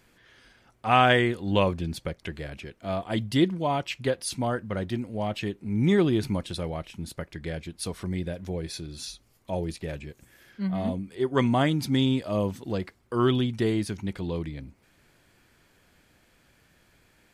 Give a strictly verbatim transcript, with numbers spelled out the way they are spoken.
I loved Inspector Gadget. Uh, I did watch Get Smart, but I didn't watch it nearly as much as I watched Inspector Gadget. So for me, that voice is always Gadget. Mm-hmm. Um, it reminds me of like early days of Nickelodeon.